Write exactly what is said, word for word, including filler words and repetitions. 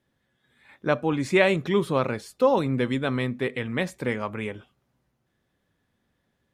La policía incluso arrestó indebidamente el Mestre Gabriel.